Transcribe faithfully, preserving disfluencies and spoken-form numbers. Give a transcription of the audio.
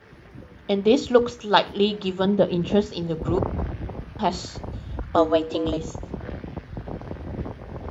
And this looks likely given the interest in the group has a waiting list.